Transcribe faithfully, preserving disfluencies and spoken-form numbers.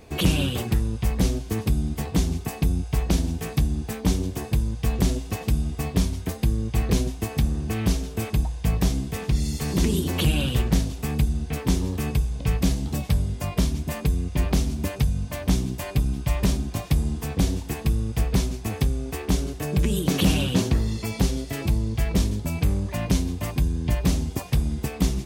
Game. B game. B game.